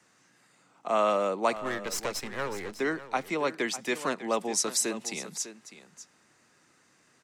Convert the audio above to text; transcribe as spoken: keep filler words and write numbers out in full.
Uh, like we were discussing uh, like we were earlier, discussing there. Earlier, I feel like there's I different like there's levels different of sentience. Levels of sentience.